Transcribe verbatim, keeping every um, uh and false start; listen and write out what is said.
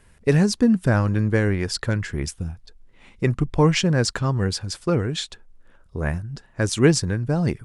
It has been found in various countries that, in proportion as commerce has flourished, land has risen in value.